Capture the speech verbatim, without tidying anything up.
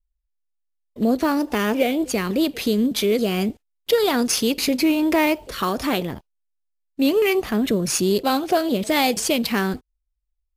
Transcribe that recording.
魔方达人蒋丽萍直言，这样其实就应该淘汰了。名人堂主席王峰也在现场。